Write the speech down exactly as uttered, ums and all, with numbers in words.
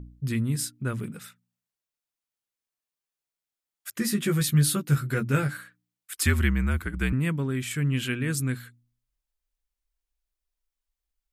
Денис Давыдов. В тысяча восьмисотых годах, в те времена, когда не было еще ни железных